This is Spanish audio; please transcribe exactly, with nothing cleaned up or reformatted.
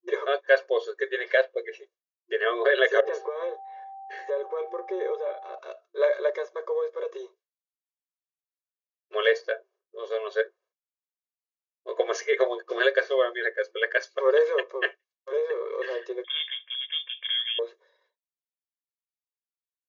Ah, casposo, es que tiene caspa, que sí. Tiene hongo en la sí, cabeza. Tal cual, tal cual, porque, o sea, a, a, la, la caspa, ¿cómo es para ti? Molesta, o sea, no sé. O como así que, como, como es la caspa, para mí la caspa, la caspa. Por eso, por, por eso, o sea, entiendo que